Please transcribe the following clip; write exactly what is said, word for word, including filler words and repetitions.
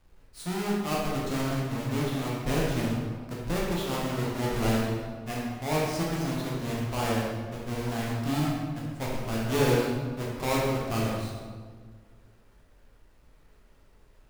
Soon after the German invasion of Belgium, the Turkish army was mobilized and all citizens of the empire between nineteen and forty-five years were called to the colors.